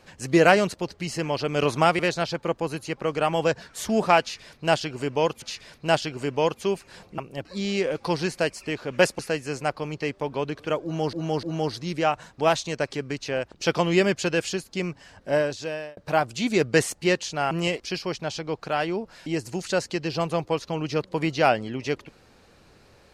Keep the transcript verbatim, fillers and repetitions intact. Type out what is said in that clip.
Zbierając podpisy możemy rozmawiać nasze propozycje programowe, słuchać naszych wyborców, naszych wyborców i korzystać z tych, bezpośrednio ze znakomitej pogody, która umoż, umoż, umożliwia właśnie takie bycie. Przekonujemy przede wszystkim, że prawdziwie bezpieczna przyszłość naszego kraju jest wówczas, kiedy rządzą Polską ludzie odpowiedzialni, ludzie, którzy